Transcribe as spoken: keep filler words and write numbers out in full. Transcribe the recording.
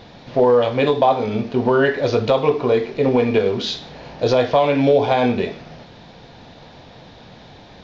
for a middle button to work as a double click in Windows, as I found it more handy.